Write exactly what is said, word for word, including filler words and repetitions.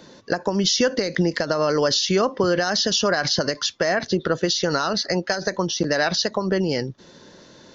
La Comissió Tècnica d'Avaluació podrà assessorar-se d'experts i professionals en cas de considerar-se convenient.